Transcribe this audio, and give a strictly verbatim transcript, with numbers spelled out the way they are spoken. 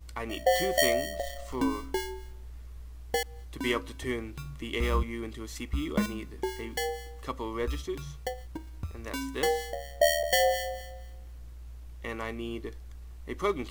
I need two things for to be able to turn the A L U into a C P U. I need a couple of registers, and that's this. And I need a program